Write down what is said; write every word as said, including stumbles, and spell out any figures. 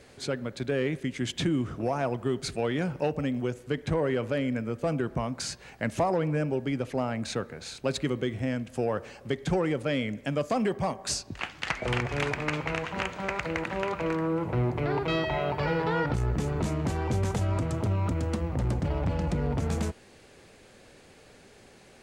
Segment today features two wild groups for you, opening with Victoria Vane and the Thunderpunks, and following them will be the Flying Circus. Let's give a big hand for Victoria Vane and the Thunderpunks.